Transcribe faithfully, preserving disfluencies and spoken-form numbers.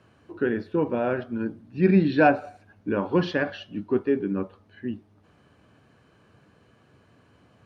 pour que les sauvages ne dirigeassent leurs recherches du côté de notre puits.